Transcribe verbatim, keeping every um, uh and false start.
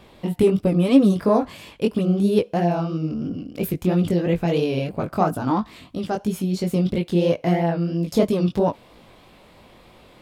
il tempo è mio nemico e quindi um, effettivamente dovrei fare qualcosa, no? Infatti si dice sempre che um, chi ha tempo